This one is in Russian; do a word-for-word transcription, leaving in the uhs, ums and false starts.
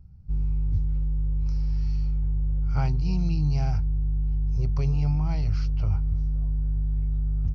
они меня не понимаешь что